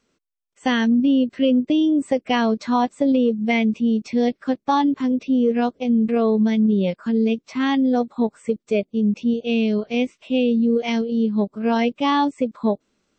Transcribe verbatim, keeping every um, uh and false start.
ทรี ดี Printing Scout Short Sleeve Band T-shirt Cotton Punky Rock and Roll Mania Collection ลบหกสิบเจ็ด อิน ที แอล เอส เค ยู แอล อี หกร้อยเก้าสิบหก